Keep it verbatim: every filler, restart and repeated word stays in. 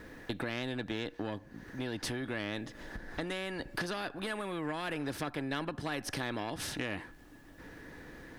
a grand and a bit, or nearly two grand. And then, because I, you know, when we were riding, the fucking number plates came off. Yeah.